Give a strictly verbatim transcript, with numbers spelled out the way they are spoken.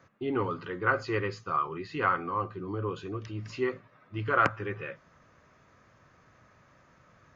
Inoltre, grazie ai restauri, si hanno anche numerose notizie di carattere tecnico.